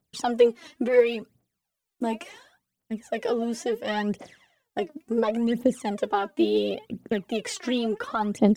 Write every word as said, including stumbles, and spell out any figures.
something very, like, I guess, like, elusive and, like, magnificent about the, like, the extreme content